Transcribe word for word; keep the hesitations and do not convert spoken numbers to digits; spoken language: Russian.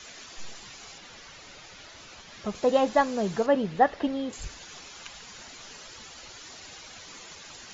Повторяй за мной, говори: заткнись.